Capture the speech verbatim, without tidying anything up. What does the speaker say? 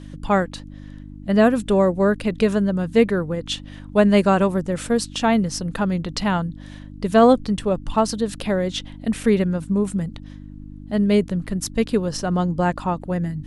apart, and out-of-door work had given them a vigor which, when they got over their first shyness on coming to town, developed into a positive carriage and freedom of movement, and made them conspicuous among Black Hawk women.